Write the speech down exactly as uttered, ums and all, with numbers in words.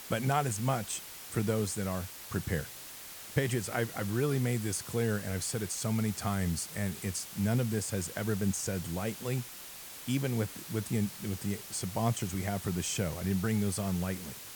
but not as much for those that are prepared. Patriots, I've, I've really made this clear, and I've said it so many times, and it's none of this has ever been said lightly, even with, with, the, with the sponsors we have for the show. I didn't bring those on lightly.